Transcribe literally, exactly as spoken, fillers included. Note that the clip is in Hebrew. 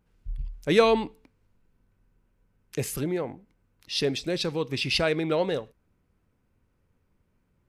היום עשרים יום, שהם שני שבועות ושישה ימים לעומר.